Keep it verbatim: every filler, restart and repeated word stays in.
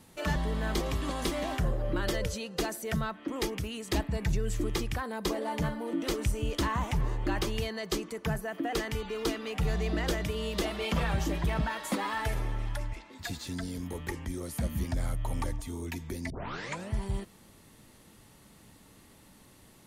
Jiga say my prudies got the juice fruity canabuela na muduzi. I got the energy to cause a felony the way me kill the melody. Baby girl, shake your backside. Chichi nyimbo baby osavina konga tioli benyi.